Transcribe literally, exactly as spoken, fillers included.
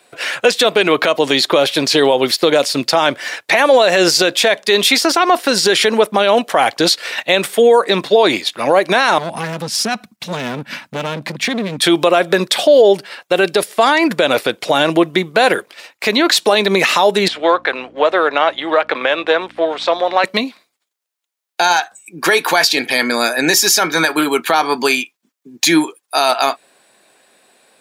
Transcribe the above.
Let's jump into a couple of these questions here while we've still got some time. Pamela has uh, checked in. She says, I'm a physician with my own practice and four employees. Now, right now, I have a S E P plan that I'm contributing to, but I've been told that a defined benefit plan would be better. Can you explain to me how these work and whether or not you recommend them for someone like me? Uh, great question, Pamela. And this is something that we would probably do uh,